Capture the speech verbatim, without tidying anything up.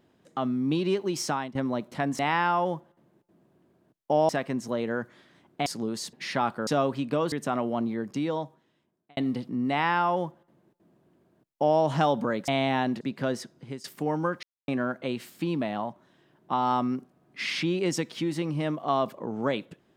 immediately signed him like ten now, all seconds later, and it's loose. Shocker. So he goes, it's on a one-year deal, and now all hell breaks. And because his former trainer, a female, um, she is accusing him of rape.